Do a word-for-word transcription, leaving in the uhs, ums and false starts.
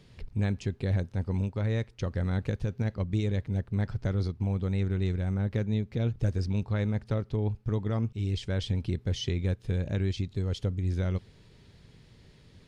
nem csökkenhetnek a munkahelyek, csak emelkedhetnek, a béreknek meghatározott módon évről évre emelkedniük kell, tehát ez munkahely megtartó program és versenyképességet erősítő vagy stabilizáló.